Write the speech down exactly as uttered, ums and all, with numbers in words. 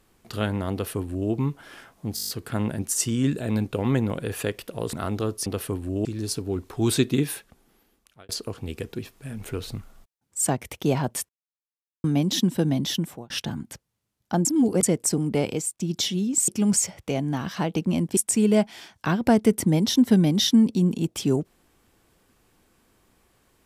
untereinander verwoben. Und so kann ein Ziel einen Dominoeffekt aus anderer Ziele verwoben, Ziele sowohl positiv als auch negativ beeinflussen. Sagt Gerhard, Menschen für Menschen Vorstand. An der Umsetzung der S D Gs, der nachhaltigen Entwicklungsziele, arbeitet Menschen für Menschen in Äthiopien.